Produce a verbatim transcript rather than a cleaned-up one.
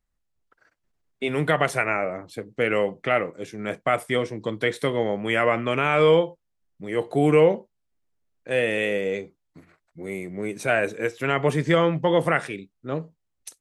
y nunca pasa nada. Se- Pero claro, es un espacio, es un contexto como muy abandonado, muy oscuro, eh, muy, muy, ¿sabes? Es una posición un poco frágil, ¿no?